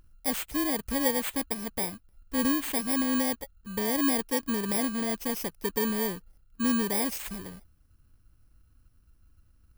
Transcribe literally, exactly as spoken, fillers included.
अस्थिर अर्थव्यवस्था पाहता पुढील सहा महिन्यात बेअर मार्केट निर्माण होण्याच्या शक्यतेमुळे मी निराश झालो.